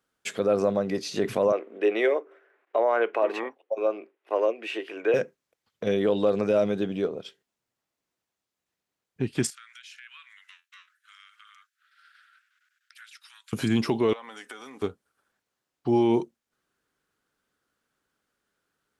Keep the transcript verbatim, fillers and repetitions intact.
şu kadar zaman geçecek falan deniyor. Ama hani parça falan falan bir şekilde e, yollarına devam edebiliyorlar. Peki sende şey var mı? Gerçi kuantum fiziğini çok öğrenmedik dedin de. Bu